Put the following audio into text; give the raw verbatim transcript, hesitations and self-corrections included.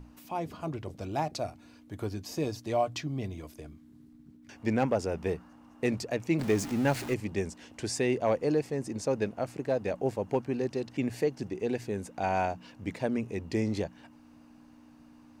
five hundred of the latter because it says there are too many of them. The numbers are there. And I think there's enough evidence to say our elephants in Southern Africa, they are overpopulated. In fact, the elephants are becoming a danger.